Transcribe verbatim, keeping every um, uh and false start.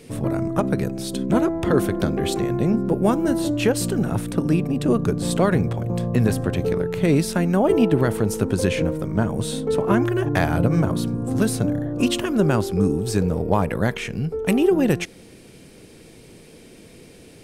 what I'm up against. Not a perfect understanding, but one that's just enough to lead me to a good starting point. In this particular case, I know I need to reference the position of the mouse, so I'm gonna add a mouse move listener. Each time the mouse moves in the Y direction, I need a way to